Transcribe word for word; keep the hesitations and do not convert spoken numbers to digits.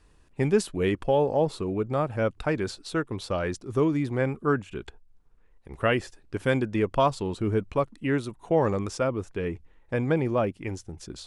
In this way Paul also would not have Titus circumcised, though these men urged it. And Christ defended the apostles who had plucked ears of corn on the Sabbath day, and many like instances.